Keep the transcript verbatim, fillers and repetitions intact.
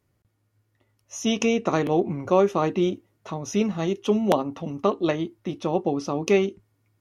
司機大佬唔該快啲，頭先喺中環同德里跌左部手機